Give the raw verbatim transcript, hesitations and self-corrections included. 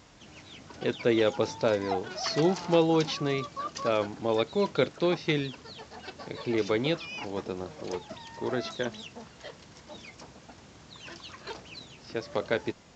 Это я поставил суп молочный, там молоко, картофель, хлеба нет, вот она, вот курочка. Сейчас пока питается.